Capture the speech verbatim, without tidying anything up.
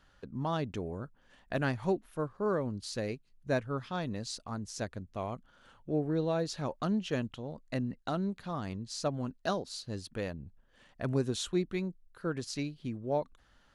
at my door, and I hope for her own sake that Her Highness, on second thought, will realize how ungentle and unkind someone else has been." And with a sweeping courtesy he walked